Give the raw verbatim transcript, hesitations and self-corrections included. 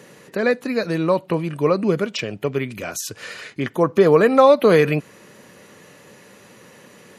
elettrica dell'otto virgola due per cento per il gas. Il colpevole è noto e